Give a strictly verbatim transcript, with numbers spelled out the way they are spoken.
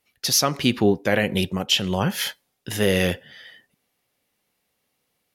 to some people, they don't need much in life. They're